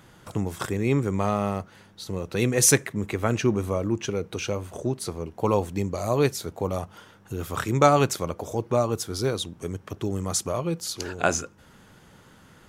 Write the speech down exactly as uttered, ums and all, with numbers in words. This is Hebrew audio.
אנחנו מבחינים ומה, זאת אומרת, האם עסק, מכיוון שהוא בבעלות של התושב חוץ, אבל כל העובדים בארץ וכל הרווחים בארץ והלקוחות בארץ וזה, אז הוא באמת פטור ממס בארץ? אז